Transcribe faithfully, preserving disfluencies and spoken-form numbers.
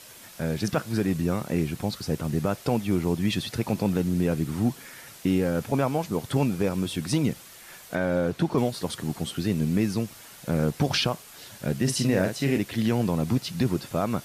Euh, j'espère que vous allez bien et je pense que ça va être un débat tendu aujourd'hui. Je suis très content de l'animer avec vous. Et euh, premièrement, je me retourne vers Monsieur Xing. Euh, tout commence lorsque vous construisez une maison euh, pour chat euh, destinée à attirer les clients dans la boutique de votre femme.